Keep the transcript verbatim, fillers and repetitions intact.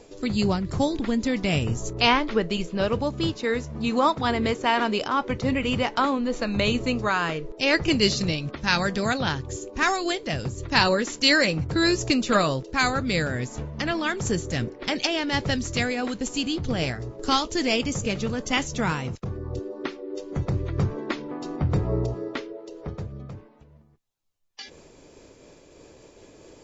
for you on cold winter days. And with these notable features, you won't want to miss out on the opportunity to own this amazing ride. Air conditioning, power door locks, power windows, power steering, cruise control, power mirrors, an alarm system, an A M F M stereo with a C D player. Call today to schedule a test drive.